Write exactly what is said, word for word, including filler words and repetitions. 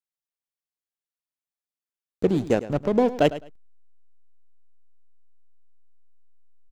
Приятно поболтать.